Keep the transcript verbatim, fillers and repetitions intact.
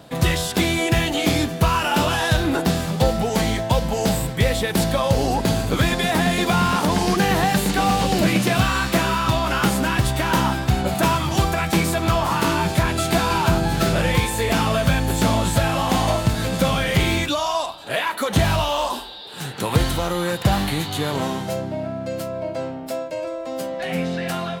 Těžký není paralem, obuj obuv běžeckou, vyběhej váhu nehezkou. Prý tě láká ona značka, tam utratí se mnohá kačka. Rejsi ale vepřo zelo, to je jídlo jako dělo, to vytvaruje taky tělo.